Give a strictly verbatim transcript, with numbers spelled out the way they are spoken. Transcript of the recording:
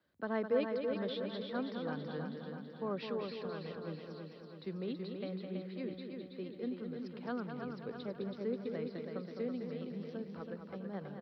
But I begged permission to come to London, for a short time at least, to meet and refute the infamous calumnies which have been circulated concerning me in so public a manner.